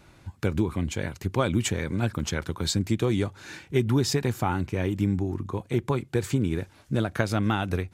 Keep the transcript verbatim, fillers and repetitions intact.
per due concerti, poi a Lucerna, il concerto che ho sentito io, e due sere fa anche a Edimburgo, e poi per finire nella casa madre